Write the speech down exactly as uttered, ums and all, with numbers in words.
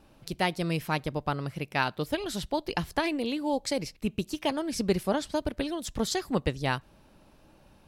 κοιτάκια με υφάκια από πάνω μέχρι κάτω. Θέλω να σας πω ότι αυτά είναι λίγο, ξέρεις, τυπικοί κανόνες συμπεριφοράς που θα έπρεπε λίγο να τους προσέχουμε, παιδιά.